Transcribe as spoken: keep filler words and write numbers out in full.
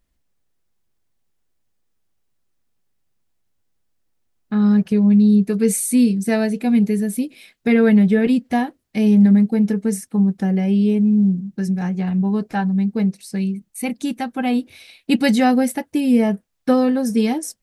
Ah, qué bonito. Pues sí, o sea, básicamente es así. Pero bueno, yo ahorita eh, no me encuentro pues como tal ahí en, pues allá en Bogotá, no me encuentro, estoy cerquita por ahí. Y pues yo hago esta actividad todos los días.